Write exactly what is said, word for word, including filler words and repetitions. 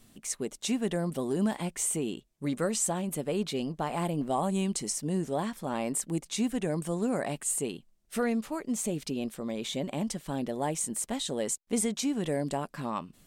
with Juvederm Voluma X C. Reverse signs of aging by adding volume to smooth laugh lines with Juvederm Volure X C. For important safety information and to find a licensed specialist, visit Juvederm dot com.